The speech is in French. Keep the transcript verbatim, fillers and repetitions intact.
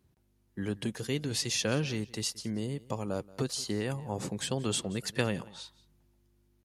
Le degré de séchage est estimé par la potière en fonction de son expérience.